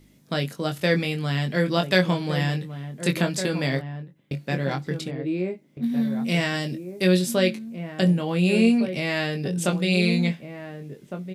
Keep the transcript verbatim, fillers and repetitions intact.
like, left their mainland, or left like, their homeland their to come to America, like, better opportunity. Mm-hmm. better opportunity. And it was just, like, and annoying, was, like, and annoying something... and something